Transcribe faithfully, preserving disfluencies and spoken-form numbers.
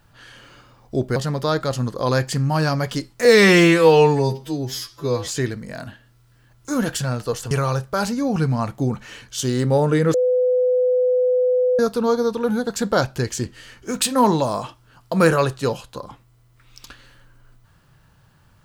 Upeasemmat aikaansuunnat Aleksi Majamäki ei ollut uskoa silmiään. yhdeksäntoista viraalit pääsi juhlimaan, kun Simon Linus joutunut oikeutetun hyökkäyksen päätteeksi. Yksi nollaa. Amiraalit johtaa.